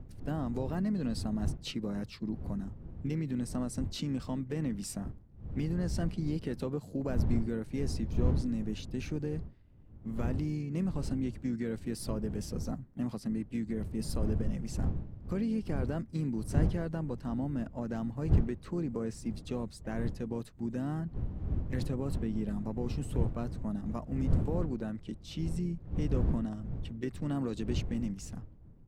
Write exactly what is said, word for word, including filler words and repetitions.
واقعا نمیدونستم از چی باید شروع کنم. نمیدونستم اصلا چی میخوام بنویسم. میدونستم که یک کتاب خوب از بیوگرافی استیو جابز نوشته شده، ولی نمیخواستم یک بیوگرافی ساده بسازم. نمیخواستم یک بیوگرافی ساده بنویسم. کاری که کردم این بود، سعی کردم با تمام آدم‌هایی که به طوری با استیو جابز در ارتباط بودن ارتباط بگیرم و باشون صحبت کنم و امیدوار بودم که چیزی پیدا کنم که بتونم راجبش بنویسم.